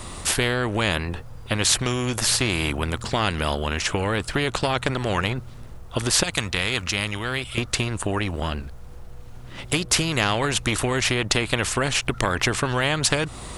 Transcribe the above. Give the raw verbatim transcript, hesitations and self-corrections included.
fair wind and a smooth sea when the Clonmel went ashore at three o'clock in the morning of the second day of January eighteen forty-one. Eighteen hours before she had taken a fresh departure from Ram's Head,